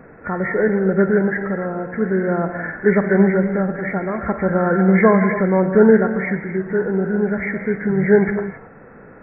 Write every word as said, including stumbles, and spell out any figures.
على سؤال مبادئ نشكر tous les les organisateurs de Chalin خاطر ils nous ont justement donné la possibilité ان l'université tunisienne